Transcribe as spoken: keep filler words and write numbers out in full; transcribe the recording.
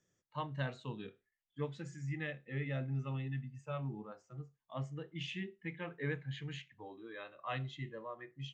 Tam tersi oluyor. Yoksa siz yine eve geldiğiniz zaman yine bilgisayarla uğraşsanız aslında işi tekrar eve taşımış gibi oluyor. Yani aynı şey devam etmiş